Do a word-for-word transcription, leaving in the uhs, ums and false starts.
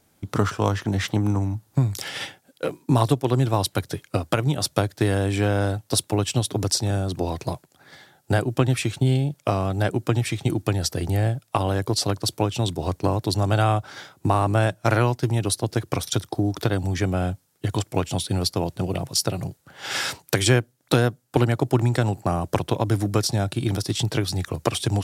prošlo až k dnešním dnům. Hmm. Má to podle mě dva aspekty. První aspekt je, že ta společnost obecně zbohatla. Ne úplně všichni, ne úplně všichni úplně stejně, ale jako celek ta společnost zbohatla. To znamená, máme relativně dostatek prostředků, které můžeme jako společnost investovat nebo dávat stranou. Takže to je podle mě jako podmínka nutná pro to, aby vůbec nějaký investiční trh vznikl. Prostě